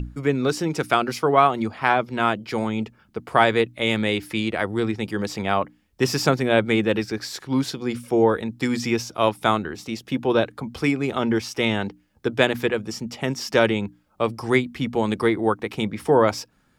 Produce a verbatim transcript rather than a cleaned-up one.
you've been listening to Founders for a while and you have not joined the private A M A feed, I really think you're missing out. This is something that I've made that is exclusively for enthusiasts of founders, these people that completely understand the benefit of this intense studying of great people and the great work that came before us.